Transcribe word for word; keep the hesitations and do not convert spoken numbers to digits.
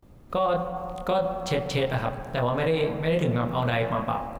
ก็ก็เช็ดเช็ดนะครับแต่ว่าไม่ได้ไม่ได้ถึงกับเอาไดร์มาปรับ